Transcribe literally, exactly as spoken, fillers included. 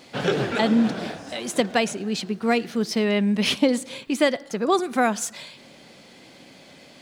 And he said basically we should be grateful to him because he said if it wasn't for us,